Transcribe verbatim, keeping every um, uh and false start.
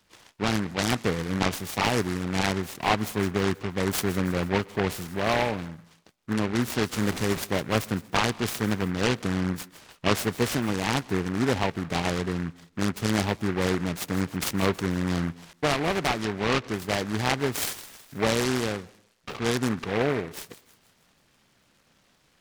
running rampant in our society, and that is obviously very pervasive in the workforce as well. And, you know, research indicates that less than five percent of Americans are sufficiently active and eat a healthy diet and maintain a healthy weight and abstain from smoking. And what I love about your work is that you have this way of creating goals